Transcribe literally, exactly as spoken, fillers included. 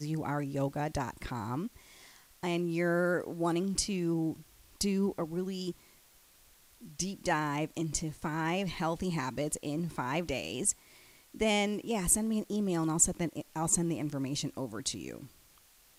you are yoga dot com, and you're wanting to do a really deep dive into five healthy habits in five days, then yeah, send me an email and I'll set that I'll send the information over to you.